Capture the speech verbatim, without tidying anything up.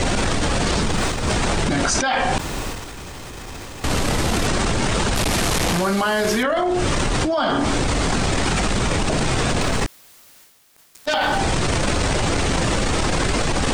Next step. one minus zero, one. Step.